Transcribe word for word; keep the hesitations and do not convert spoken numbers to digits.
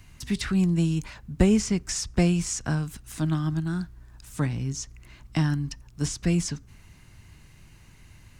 It's between the basic space of phenomena, phrase, and the space of